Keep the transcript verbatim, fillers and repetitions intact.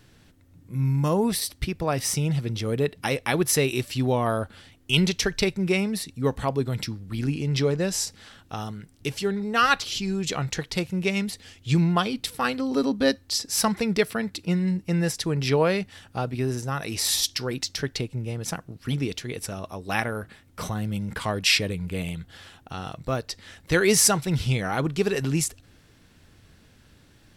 Most people I've seen have enjoyed it. I, I would say if you are into trick-taking games, you are probably going to really enjoy this. Um, if you're not huge on trick-taking games, you might find a little bit something different in, in this to enjoy, uh, because it's not a straight trick-taking game. It's not really a trick. It's a, a ladder-climbing, card-shedding game. Uh, but there is something here. I would give it at least